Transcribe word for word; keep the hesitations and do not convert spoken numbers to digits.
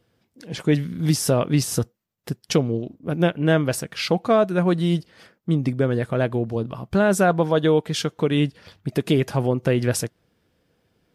És akkor így vissza, vissza tehát csomó, ne, nem veszek sokat, de hogy így mindig bemegyek a Lego boltba, ha plázába vagyok, és akkor így, mint a két havonta így veszek